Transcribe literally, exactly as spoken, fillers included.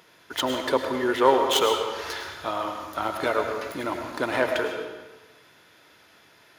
It's only a couple years old, so uh, I've got to, you know, going to have to